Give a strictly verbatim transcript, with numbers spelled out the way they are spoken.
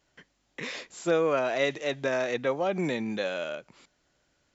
So uh, and and the and the one in the